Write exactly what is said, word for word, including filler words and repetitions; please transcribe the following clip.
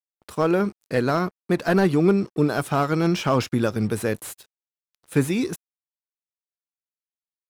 Hauptrolle, Ella, mit einer jungen, unerfahrenen Schauspielerin besetzt. Für sie ist